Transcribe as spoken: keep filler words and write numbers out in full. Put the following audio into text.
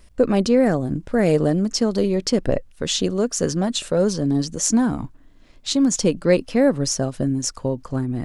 But my dear Ellen, pray lend Matilda your tippet, for she looks as much frozen as the snow. She must take great care of herself in this cold climate.